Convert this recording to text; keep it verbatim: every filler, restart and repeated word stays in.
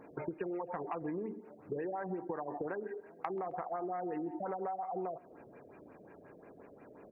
cikin watan azumi da yahi kurakurai Allah ta'ala ya yi falala Allah